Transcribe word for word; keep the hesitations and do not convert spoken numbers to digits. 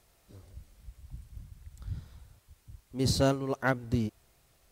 Misalul abdi